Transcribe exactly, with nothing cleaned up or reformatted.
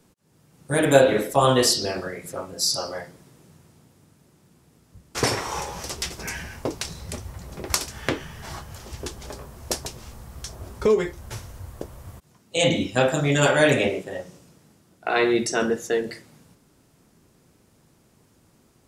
Write about your fondest memory from this summer. Kobe. Andy, how come you're not writing anything? I need time to think.